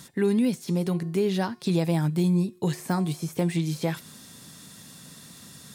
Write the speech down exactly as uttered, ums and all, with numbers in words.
L'ONU estimait donc déjà qu'il y avait un déni au sein du système judiciaire.